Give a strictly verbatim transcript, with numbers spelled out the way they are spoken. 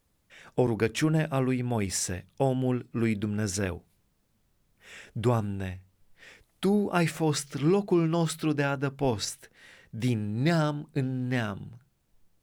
O rugăciune a lui Moise, omul lui Dumnezeu. Doamne, Tu ai fost locul nostru de adăpost din neam în neam.